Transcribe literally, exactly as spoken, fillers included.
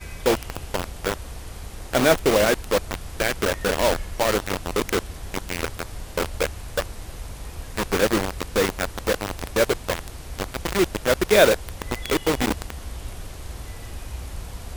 And that's the way I look at that. I say, oh, part of the religious is that everyone would say has to get together from. You have to get it.